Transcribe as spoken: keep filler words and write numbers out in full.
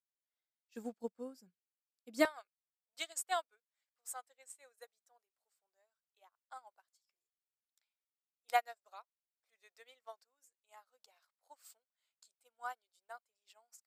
Je vous propose, eh bien, d'y rester un peu pour s'intéresser aux habitants des profondeurs et à un en particulier. Il a neuf bras, plus de deux mille ventouses et un regard profond qui témoigne d'une intelligence